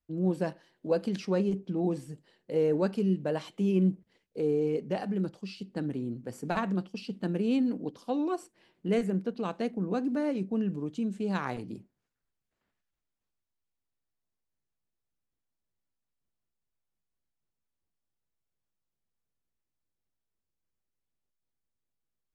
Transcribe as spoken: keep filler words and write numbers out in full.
موزة، واكل شوية لوز، آه، واكل بلحتين. آه، ده قبل ما تخش التمرين. بس بعد ما تخش التمرين وتخلص لازم تطلع تاكل وجبة يكون البروتين فيها عالي.